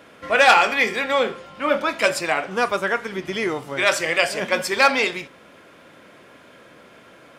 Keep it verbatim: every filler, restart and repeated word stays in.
Pará, Andrés, no, no, no me puedes cancelar. No, para sacarte el vitiligo fue. Gracias, gracias. Cancelame el vitiligo.